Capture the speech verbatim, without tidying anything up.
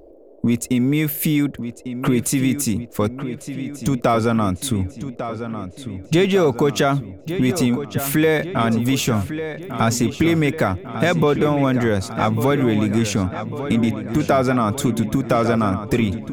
with Imil-filled creativity for two thousand two. J J Okocha, with him flair and vision as a playmaker, helped Bodø Wanderers avoid relegation in the two thousand two to two thousand three